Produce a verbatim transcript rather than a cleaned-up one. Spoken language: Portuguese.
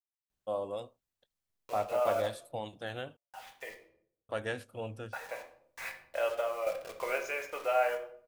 Dólar pra, pra pagar as contas, né? Pagar as contas. Eu tava, eu comecei a estudar,